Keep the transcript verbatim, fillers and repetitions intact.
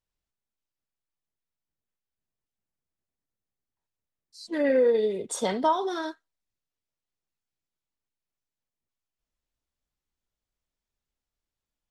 是钱包吗？